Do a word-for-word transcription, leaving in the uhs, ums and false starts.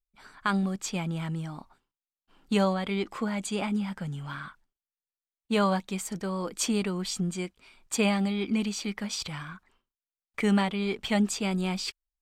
앙모치 아니하며 여호와를 구하지 아니하거니와 여호와께서도 지혜로우신즉 재앙을 내리실 것이라. 그 말을 변치 아니하시고